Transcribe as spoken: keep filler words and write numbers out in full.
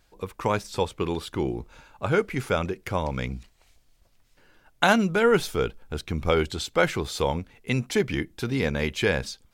of Christ's Hospital School. I hope you found it calming. Anne Beresford has composed a special song in tribute to the N H S.